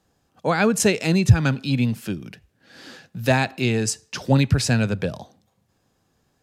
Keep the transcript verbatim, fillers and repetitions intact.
Or I would say anytime I'm eating food, that is twenty percent of the bill.